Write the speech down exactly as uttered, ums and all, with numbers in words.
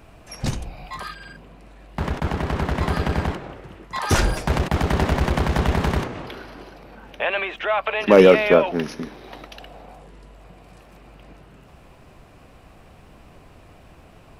Enemies dropping into the A O.